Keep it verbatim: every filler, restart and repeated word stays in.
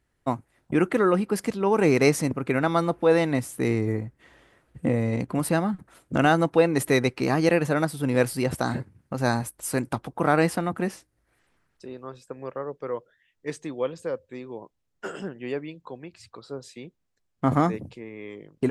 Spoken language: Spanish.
No, yo creo que lo lógico es que luego regresen, porque no nada más no pueden, este, eh, ¿cómo se llama? No nada más no pueden, este, de que, ah, ya regresaron a sus universos y ya está. O sea, suena- está un poco raro eso, ¿no crees? Sí, no, sí está muy raro, pero este igual, este, te digo, yo ya vi en cómics y cosas así, Ajá. de que Y